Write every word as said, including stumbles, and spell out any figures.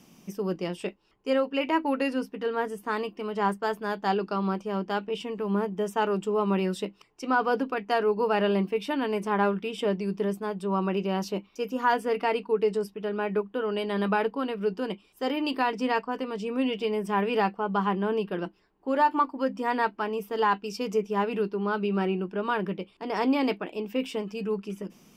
કેસો વધ્યા છે। ત્યારે ઉપલેટા કોટેજ હોસ્પિટલમાં જ સ્થાનિક તેમજ આસપાસના તાલુકાઓમાંથી આવતા પેશન્ટોમાં ધસારો જોવા મળ્યો છે, જેમાં વધુ પડતા રોગો વાયરલ ઇન્ફેક્શન અને ઝાડા ઉલટી, શરદી, ઉધરસના જોવા મળી રહ્યા છે। જેથી હાલ સરકારી કોટેજ હોસ્પિટલમાં ડોક્ટરોને નાના બાળકો અને વૃદ્ધોને શરીરની કાળજી રાખવા તેમજ ઇમ્યુનિટીને જાળવી રાખવા બહાર ન નીકળવા, ખોરાકમાં ખૂબ જ ધ્યાન આપવાની સલાહ આપી છે, જેથી આવી ઋતુમાં બીમારીનું પ્રમાણ ઘટે અને અન્યને પણ ઇન્ફેક્શનથી રોકી શકે।